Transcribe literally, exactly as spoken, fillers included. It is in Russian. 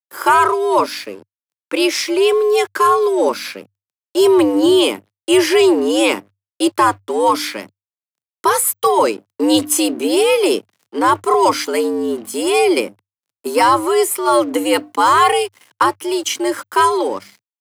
хороший, пришли мне калоши, и мне, и жене, и Татоше. Постой, не тебе ли на прошлой неделе я выслал две пары отличных калош?